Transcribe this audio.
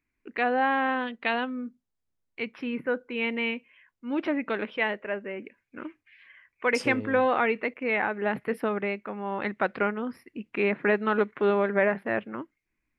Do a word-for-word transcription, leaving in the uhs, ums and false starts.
cada, cada hechizo tiene mucha psicología detrás de ellos, ¿no? Por ejemplo, sí. ahorita que hablaste sobre como el Patronus y que Fred no lo pudo volver a hacer, ¿no?